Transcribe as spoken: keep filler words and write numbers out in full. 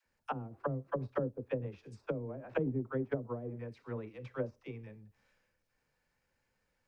uh, from, from start to finish. And so I, I think you did a great job writing. That's really interesting. And